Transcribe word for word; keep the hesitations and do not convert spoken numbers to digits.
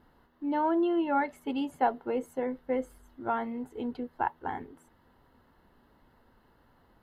No New York City subway service runs into Flatlands.